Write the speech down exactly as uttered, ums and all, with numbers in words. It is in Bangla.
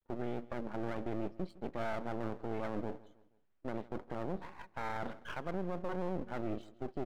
খুবই একটা ভালো আইডিয়া নিয়েছিস, এটা ভালো করে আমাদের মানে করতে হবে। আর খাবারের ব্যাপারে ভাবিস যে